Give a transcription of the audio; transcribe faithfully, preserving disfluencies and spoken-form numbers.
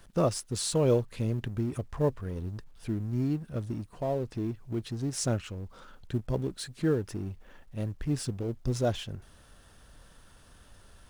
Thus the soil came to be appropriated through need of the equality which is essential to public security and peaceable possession.